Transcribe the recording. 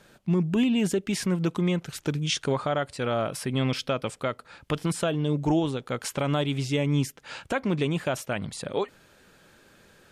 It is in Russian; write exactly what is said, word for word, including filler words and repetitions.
Мы были записаны в документах стратегического характера Соединенных Штатов как потенциальная угроза, как страна-ревизионист. Так мы для них и останемся.